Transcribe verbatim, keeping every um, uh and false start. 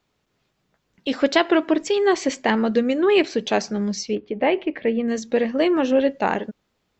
І хоча пропорційна система домінує в сучасному світі, деякі країни зберегли мажоритарну.